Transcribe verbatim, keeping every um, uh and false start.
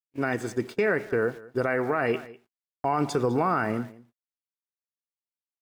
recognizes the character that I write onto the line